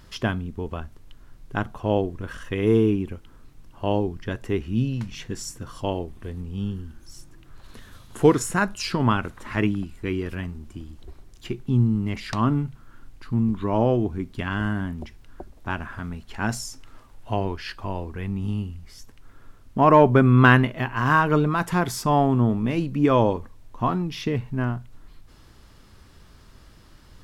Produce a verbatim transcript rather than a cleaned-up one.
دمی بود. در کار خیر حاجت هیچ استخاره نیست. فرصت شمر طریقه رندی، که این نشان چون راه گنج بر همه کس آشکار نیست. ما را به منع عقل مترسان و می بیار، کان شحنه